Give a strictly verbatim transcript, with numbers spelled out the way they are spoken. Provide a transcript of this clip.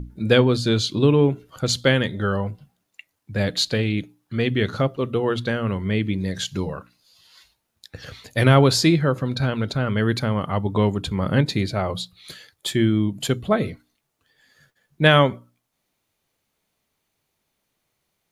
There was this little Hispanic girl that stayed maybe a couple of doors down or maybe next door. And I would see her from time to time. Every time I would go over to my auntie's house to to play. Now,